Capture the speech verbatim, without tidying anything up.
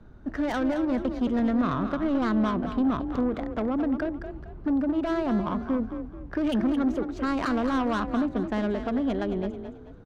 เคยเอาเรื่องนี้ไปคิดแล้วนะหมอก็พยายามมองแบบที่หมอพูดอะแต่ว่ามันก็มันก็ไม่ได้อะหมอคือคือเห็นเขามีความสุขใช่เอาแล้วเราอะเขาไม่สนใจเราเลยเขาไม่เห็นเราอยู่ใน